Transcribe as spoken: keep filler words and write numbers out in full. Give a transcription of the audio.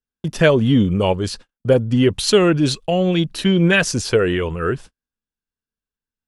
I tell you, novice, that the absurd is only too necessary on earth.